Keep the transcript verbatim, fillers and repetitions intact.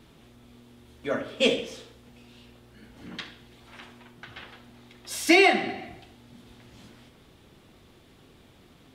You're his. Sin